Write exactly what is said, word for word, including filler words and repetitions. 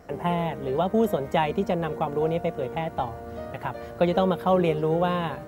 การแพทย์หรือว่าผู้สนใจที่จะนำความรู้นี้ไปเผยแพร่ต่อนะครับก็จะต้องมาเข้าเรียนรู้ว่า